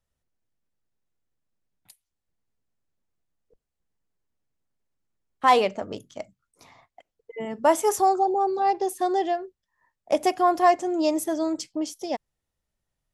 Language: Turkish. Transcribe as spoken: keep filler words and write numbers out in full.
Hayır tabii ki. Ee, başka son zamanlarda sanırım Attack on Titan'ın yeni sezonu çıkmıştı ya.